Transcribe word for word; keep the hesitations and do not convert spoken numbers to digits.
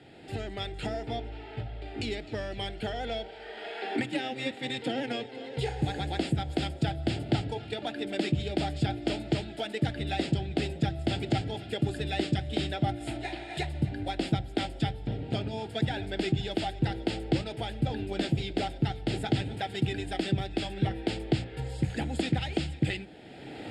Man curve up, ear per man curl up. Me can't wait for the turn up. What, what, stop, stop, chat. Back up your body, me make your back shot. Jump, jump on the cocky like jumping jacks. Let me jack off your pussy like Jackie in a box. What, stop, stop, chat. Turn over, girl, me make your fat cock. Run up and down with a V-black cock. It's a hand that beginnings of the magnum lock.